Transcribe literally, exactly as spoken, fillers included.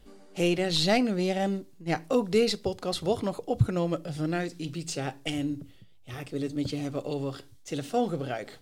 Hey, daar zijn we weer en ja, ook deze podcast wordt nog opgenomen vanuit Ibiza en ja, ik wil het met je hebben over telefoongebruik.